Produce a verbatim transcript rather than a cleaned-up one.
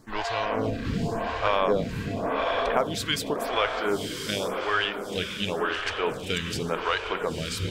real time. Um, yeah. Have your spaceport selected, and where you like you know where you can build things, and then right click on my space.